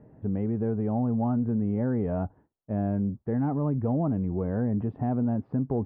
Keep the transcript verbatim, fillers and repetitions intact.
and maybe they're the only ones in the area, and they're not really going anywhere, and just having that simple